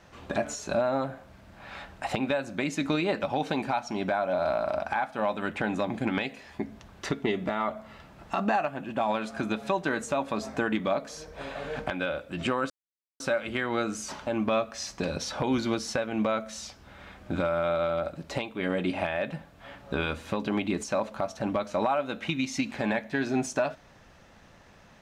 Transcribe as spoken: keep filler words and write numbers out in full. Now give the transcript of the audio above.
that's, uh, I think that's basically it. The whole thing cost me about, uh, after all the returns I'm gonna make, it took me about, about a hundred dollars, because the filter itself was thirty bucks, and the, the drawer out here was ten bucks, this hose was seven bucks, the, the tank we already had, the filter media itself cost ten bucks, a lot of the P V C connectors and stuff